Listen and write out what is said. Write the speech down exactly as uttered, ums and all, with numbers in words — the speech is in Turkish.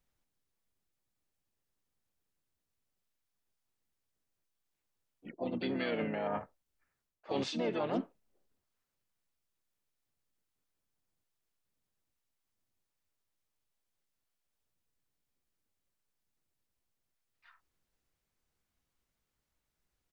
Onu bilmiyorum ya. Konusu neydi onun?